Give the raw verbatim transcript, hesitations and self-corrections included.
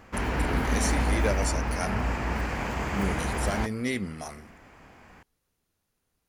Es sieht jeder, was er kann, nur nicht seinen Nebenmann.